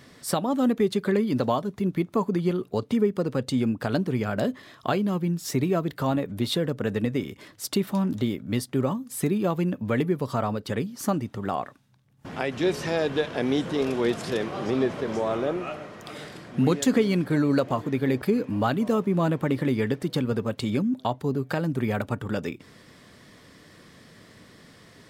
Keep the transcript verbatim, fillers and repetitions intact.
சமாதான பேச்சுக்களை இந்த மாதத்தின் பிற்பகுதியில் ஒத்திவைப்பது பற்றியும் கலந்துரையாட ஐநாவின் சிரியாவிற்கான விசேட பிரதிநிதி ஸ்டீஃபான் டி மிஸ்டுரா சிரியாவின் வெளிவிவகார அமைச்சரை சந்தித்துள்ளார். முற்றுகையின் கீழ் உள்ள பகுதிகளுக்கு மனிதாபிமான பணிகளை எடுத்துச் செல்வது பற்றியும் அப்போது கலந்துரையாடப்பட்டுள்ளது.